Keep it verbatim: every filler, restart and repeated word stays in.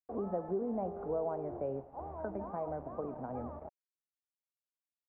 Leaves a really nice glow on your face. Perfect primer before you put on your makeup.